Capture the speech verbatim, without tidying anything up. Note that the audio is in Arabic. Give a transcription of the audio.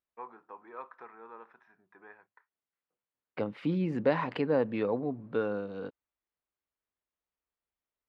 راجل، طب إيه أكتر رياضة لفتت انتباهك؟ كان في سباحة كده بيعوموا ب